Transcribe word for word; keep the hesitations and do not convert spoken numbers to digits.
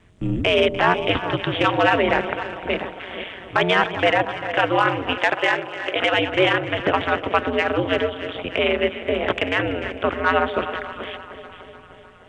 Eta ez dut joango da berak, berak. Baina, berak graduan bitartean, ere bai behan, beste gauza bat topatu behar du, gero, azkenean tornada sortzeko.